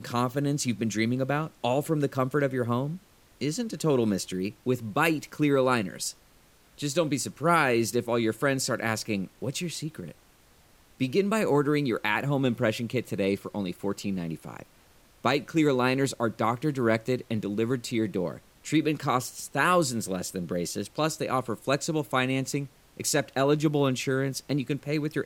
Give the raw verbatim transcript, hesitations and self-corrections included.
confidence you've been dreaming about, all from the comfort of your home, isn't a total mystery with Byte clear aligners. Just don't be surprised if all your friends start asking, what's your secret? Begin by ordering your at-home impression kit today for only fourteen ninety-five. Byte clear aligners are doctor-directed and delivered to your door. Treatment costs thousands less than braces, plus they offer flexible financing, accept eligible insurance, and you can pay with your